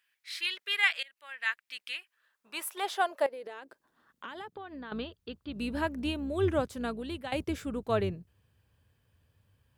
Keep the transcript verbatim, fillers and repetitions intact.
শিল্পীরা এরপর রাগটিকে বিশ্লেষণকারী রাগ আলাপন নামে একটি বিভাগ দিয়ে মূল রচনাগুলি গাইতে শুরু করেন।